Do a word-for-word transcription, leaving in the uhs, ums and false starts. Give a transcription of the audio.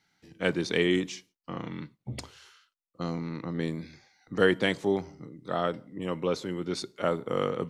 at this age. Um, um, I mean, very thankful. God, you know, blessed me with this uh,